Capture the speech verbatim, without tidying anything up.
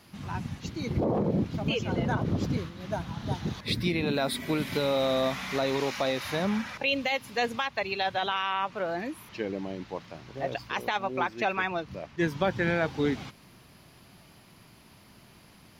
La știrile. Știrile, da. Știrile, da, da. Știrile le ascult la Europa F M. Prindeți dezbaterile de la prânz. Cele mai importante. Deci, astea vă plac cel mai mult. Da. Dezbaterile la cu